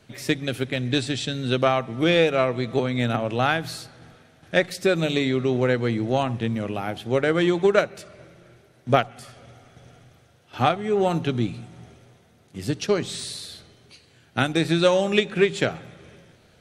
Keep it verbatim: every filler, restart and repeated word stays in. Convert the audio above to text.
significant decisions about where are we going in our lives. Externally you do whatever you want in your lives, whatever you're good at. But how you want to be is a choice. And this is the only creature